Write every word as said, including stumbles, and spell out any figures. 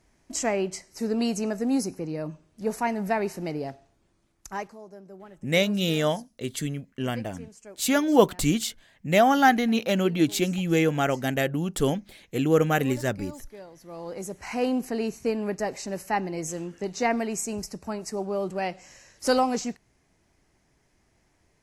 Trade through the medium of the music video. You'll find them very familiar. I call them the one of the Nengio e chuny London. Chieng' wuok tich ne olande ni en odiochieng' yweyo mar oganda duto e luoro mar Elizabeth. Girls' role is a painfully thin reduction of feminism that generally seems to point to a world where so long as you